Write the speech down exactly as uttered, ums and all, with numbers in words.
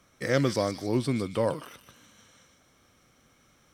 Amazon glows in the dark.